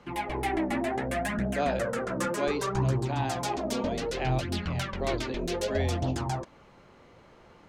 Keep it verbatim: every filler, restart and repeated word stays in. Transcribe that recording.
But waste no time in going out and crossing the bridge.